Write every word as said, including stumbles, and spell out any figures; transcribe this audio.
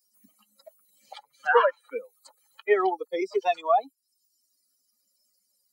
Right, Phil. Here are all the pieces anyway.